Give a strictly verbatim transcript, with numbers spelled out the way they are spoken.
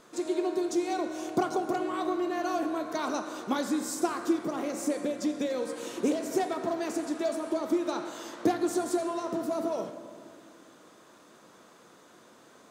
aqui que não tem dinheiro para comprar uma água mineral, irmã Carla, mas está aqui para receber de Deus, e receba a promessa de Deus na tua vida. Pega o seu celular, por favor.